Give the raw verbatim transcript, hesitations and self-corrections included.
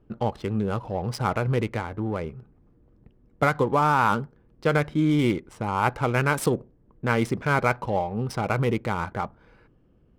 ออกเฉียงเหนือของสหรัฐอเมริกาด้วยปรากฏว่าเจ้าหน้าที่สาธารณสุขในสิบห้ารัฐของสหรัฐอเมริกาครับ